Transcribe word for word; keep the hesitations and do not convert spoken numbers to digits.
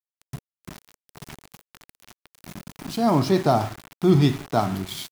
Se on sitä pyhittämistä.